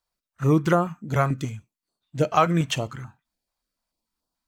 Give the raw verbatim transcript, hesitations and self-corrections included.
Rudra Granthi, the Agni Chakra.